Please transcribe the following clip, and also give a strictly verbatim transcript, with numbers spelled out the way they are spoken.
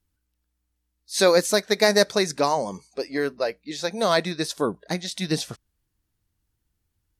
So it's like the guy that plays Gollum, but you're like, you're just like, no, I do this for, I just do this for.